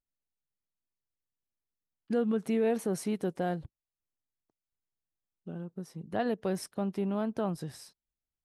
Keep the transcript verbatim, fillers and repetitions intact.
Los multiversos, sí, total. Claro que sí. Dale, pues continúa entonces.